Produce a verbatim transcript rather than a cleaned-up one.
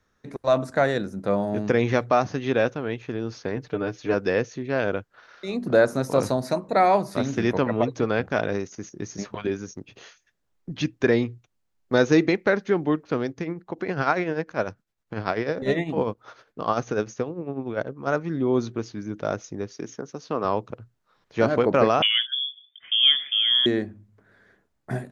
tem que ir lá buscar eles. E o Então, trem já passa diretamente ali no centro, né? Você já desce e já era. sim, tu desce na Pô, estação central, sim, de facilita qualquer parte. muito, né, cara, esses, esses rolês assim de, de trem. Mas aí bem perto de Hamburgo também tem Copenhague, né, cara? Copenhague é, Sim. pô, nossa, deve ser um lugar maravilhoso pra se visitar, assim, deve ser sensacional, cara. Tu já Ah, foi pra lá? Copenhague.